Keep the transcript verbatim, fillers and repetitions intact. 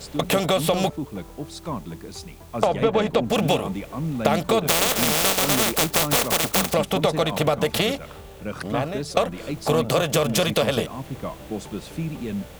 ଅକ୍ଷଙ୍କ ସମ୍ମୁଖ ଅବ୍ୟବହିତ ପୂର୍ବରୁ ତାଙ୍କ ପ୍ରସ୍ତୁତ କରିଥିବା ଦେଖି ମ୍ୟାନେଜର କ୍ରୋଧରେ ଜର୍ଜରିତ ହେଲେ।